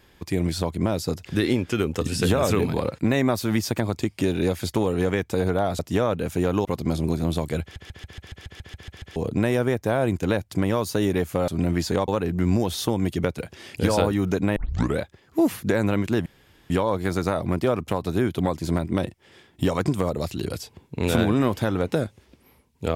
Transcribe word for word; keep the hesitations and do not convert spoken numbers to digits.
gått igenom vissa saker med. Så att det är inte dumt att vi säger det bara. Nej, men alltså vissa kanske tycker, jag förstår, jag vet hur det är så att gör det, för jag låter prata med som går igenom saker. Och, nej, jag vet, det är inte lätt, men jag säger det för att när vissa jag på dig, du mår så mycket bättre. Jag gjorde, nej, uff, det ändrade mitt liv. Jag kan säga så här, om inte jag hade pratat ut om allting som hänt mig, jag vet inte vad jag hade varit i livet. Nej. Förmodligen åt helvete.